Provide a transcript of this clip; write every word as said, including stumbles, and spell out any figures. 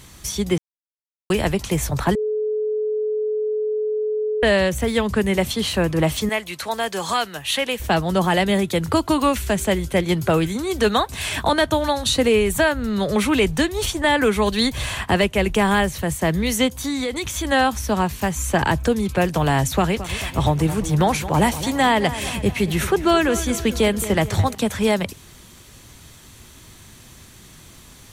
aussi des avec les centrales. Euh, ça y est, on connaît l'affiche de la finale du tournoi de Rome. Chez les femmes, on aura l'américaine Coco Gauff face à l'italienne Paolini demain. En attendant, chez les hommes, on joue les demi-finales aujourd'hui avec Alcaraz face à Musetti. Yannick Sinner sera face à Tommy Paul dans la soirée. Rendez-vous dimanche pour la finale. Et puis du football aussi ce week-end, c'est la trente-quatrième